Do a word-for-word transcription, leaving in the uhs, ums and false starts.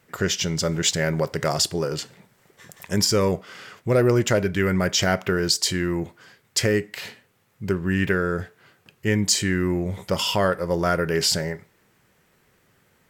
Christians understand what the gospel is. And so what I really tried to do in my chapter is to take the reader into the heart of a Latter-day Saint.